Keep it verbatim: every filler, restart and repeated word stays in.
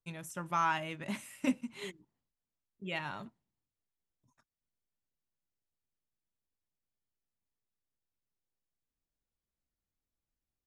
you know, survive. Yeah.